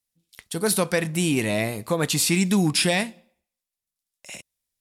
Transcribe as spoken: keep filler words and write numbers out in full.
Cioè questo per dire come ci si riduce